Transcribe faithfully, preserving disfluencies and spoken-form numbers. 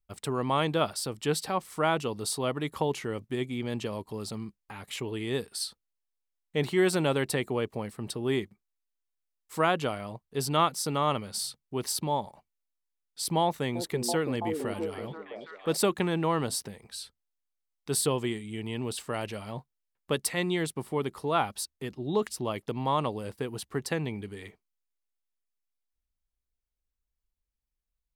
to remind us of just how fragile the celebrity culture of big evangelicalism actually is. And here's another takeaway point from Talib. Fragile is not synonymous with small. Small things can certainly be fragile, but so can enormous things. The Soviet Union was fragile, but ten years before the collapse, it looked like the monolith it was pretending to be.